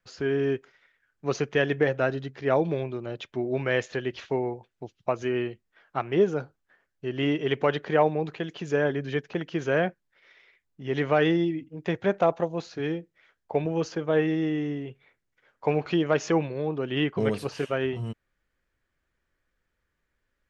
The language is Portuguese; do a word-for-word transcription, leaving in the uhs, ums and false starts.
você, você ter a liberdade de criar o mundo, né? Tipo, o mestre ali que for, for fazer a mesa, ele, ele pode criar o mundo que ele quiser ali, do jeito que ele quiser, e ele vai interpretar para você como você vai, como que vai ser o mundo ali, como é que você vai, Uhum.